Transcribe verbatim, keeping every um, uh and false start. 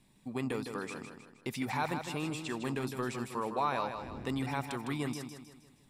Windows version. If you haven't changed your Windows version for a while, then you have to reinstall.